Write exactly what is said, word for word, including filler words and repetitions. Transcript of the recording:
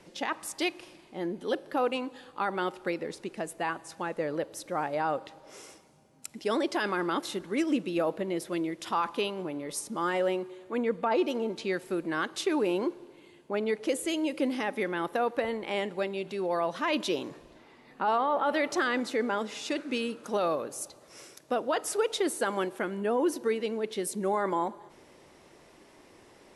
Chapstick and lip coating are mouth breathers because that's why their lips dry out. The only time our mouth should really be open is when you're talking, when you're smiling, when you're biting into your food, not chewing. When you're kissing, you can have your mouth open, and when you do oral hygiene. All other times, your mouth should be closed. But what switches someone from nose breathing, which is normal,